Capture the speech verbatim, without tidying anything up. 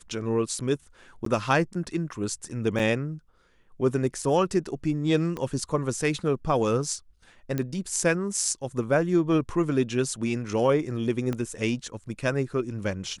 General Smith with a heightened interest in the man, with an exalted opinion of his conversational powers, and a deep sense of the valuable privileges we enjoy in living in this age of mechanical invention.